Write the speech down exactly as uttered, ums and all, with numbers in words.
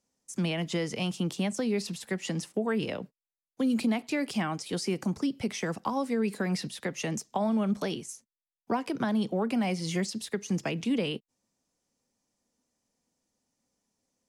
manages and can cancel your subscriptions for you. When you connect your accounts, you'll see a complete picture of all of your recurring subscriptions all in one place. Rocket Money organizes your subscriptions by due date